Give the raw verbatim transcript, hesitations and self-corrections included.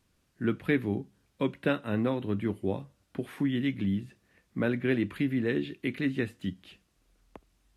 Le prévôt obtint un ordre du roi pour fouiller l'église malgré les privilèges ecclésiastiques.